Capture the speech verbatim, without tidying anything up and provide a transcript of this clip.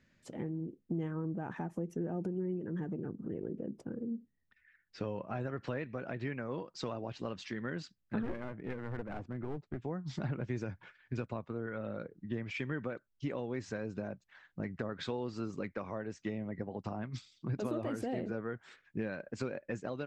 and now I'm about halfway through Elden Ring, and I'm having a really good time. So I never played, but I do know. So I watch a lot of streamers. Uh-huh. Have you ever heard of Asmongold before? I don't know if he's a he's a popular uh, game streamer, but he always says that like Dark Souls is like the hardest game like of all time. It's That's one of the hardest say. games ever. Yeah. So is Elden